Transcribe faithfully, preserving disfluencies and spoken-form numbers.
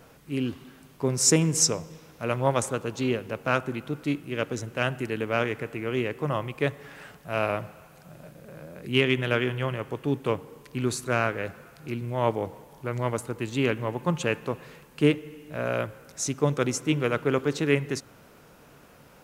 il consenso alla nuova strategia da parte di tutti i rappresentanti delle varie categorie economiche. Eh, ieri nella riunione ho potuto illustrare il nuovo, la nuova strategia, il nuovo concetto che eh, si contraddistingue da quello precedente